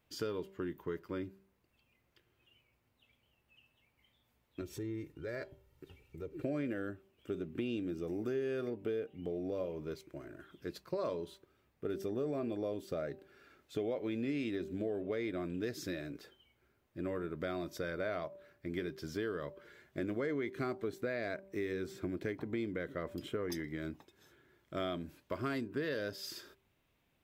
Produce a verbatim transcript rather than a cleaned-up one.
It settles pretty quickly. Now see that the pointer for the beam is a little bit below this pointer. It's close, but it's a little on the low side. So what we need is more weight on this end in order to balance that out and get it to zero. And the way we accomplish that is, I'm going to take the beam back off and show you again. Um, behind this,